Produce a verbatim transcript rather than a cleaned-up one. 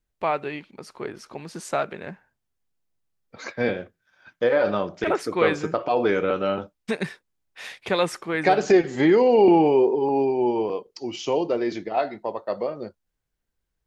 ocupado aí com as coisas, como se sabe, né? É, é, não, tem que Aquelas ser, tá- você coisas, tá pauleira, né? aquelas Cara, coisas. você viu o, o, o show da Lady Gaga em Copacabana?